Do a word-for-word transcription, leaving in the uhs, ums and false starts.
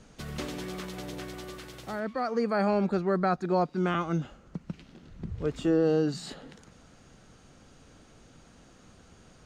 All right, I brought Levi home because we're about to go up the mountain, which is